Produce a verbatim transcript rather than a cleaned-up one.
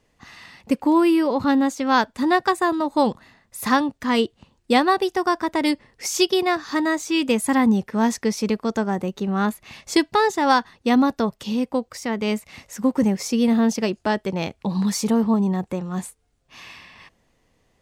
で、こういうお話は田中さんの本さんかい山人が語る不思議な話でさらに詳しく知ることができます。出版社は大和渓谷社です。すごくね、不思議な話がいっぱいあってね、面白い本になっています。